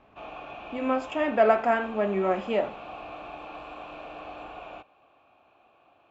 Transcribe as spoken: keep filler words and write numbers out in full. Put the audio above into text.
You must try Belacan when you are here.